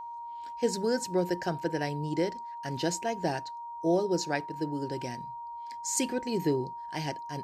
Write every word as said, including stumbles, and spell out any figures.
His words brought the comfort that I needed, and just like that, all was right with the world again. Secretly, though, I had an